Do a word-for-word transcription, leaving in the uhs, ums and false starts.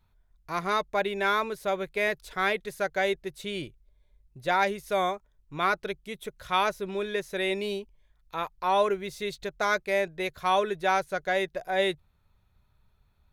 अहाँ परिणामसभकेँ छाँटि सकैत छी, जाहिसँ मात्र किछु खास मूल्य श्रेणी आ आओर विशिष्टताकेँ देखाओल जा सकैत अछि।